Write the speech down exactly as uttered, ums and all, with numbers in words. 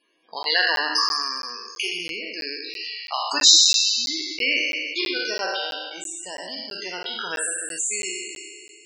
On est là dans notre aîné de coaching et hypnothérapie. Et c'est à l'hypnothérapie qu'on va s'intéresser